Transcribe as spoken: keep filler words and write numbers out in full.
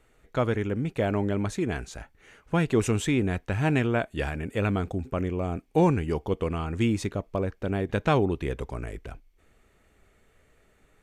kaverille mikään ongelma sinänsä. Vaikeus on siinä, että hänellä ja hänen elämänkumppanillaan on jo kotonaan viisi kappaletta näitä taulutietokoneita.